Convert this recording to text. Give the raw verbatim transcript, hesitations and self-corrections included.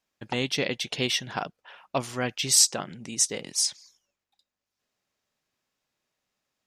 a major education hub of Rajasthan these days.